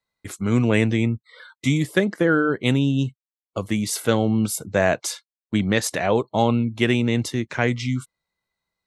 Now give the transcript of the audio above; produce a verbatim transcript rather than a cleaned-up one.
moon landing. Do you think there are any of these films that we missed out on getting into kaiju?